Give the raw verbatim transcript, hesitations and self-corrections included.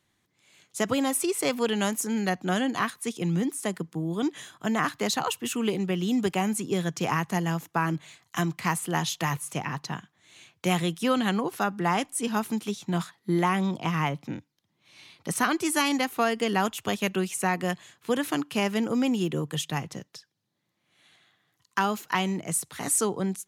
Sabrina Ceesay wurde neunzehnhundertneunundachtzig in Münster geboren und nach der Schauspielschule in Berlin begann sie ihre Theaterlaufbahn am Kasseler Staatstheater. Der Region Hannover bleibt sie hoffentlich noch lang erhalten. Das Sounddesign der Folge Lautsprecherdurchsage wurde von Kevin Omeniedo gestaltet. Auf einen Espresso und